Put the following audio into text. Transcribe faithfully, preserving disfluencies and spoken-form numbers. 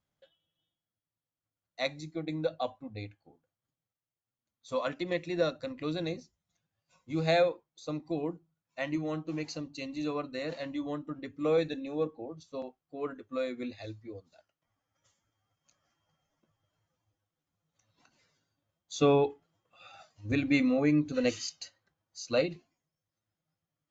executing the up-to-date code. So ultimately the conclusion is, you have some code and you want to make some changes over there and you want to deploy the newer code. So code deploy will help you on that. So we'll be moving to the next slide.